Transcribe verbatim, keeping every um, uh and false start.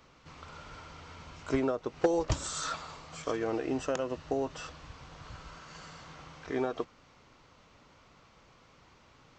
Clean out the ports. Show you on the inside of the port. Clean out the